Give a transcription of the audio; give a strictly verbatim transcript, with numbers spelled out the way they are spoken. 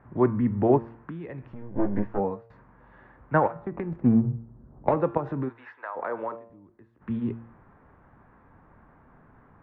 would be both P and Q would be false. Now, as you can see, all the possibilities now I want to do is P